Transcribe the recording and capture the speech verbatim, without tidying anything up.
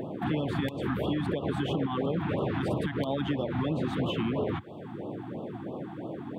P M C S for fused deposition modeling is the technology that runs this machine.